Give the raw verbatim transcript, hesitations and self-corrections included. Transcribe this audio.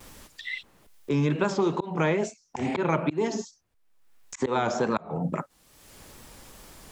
En el plazo de compra es en qué rapidez se va a hacer la compra.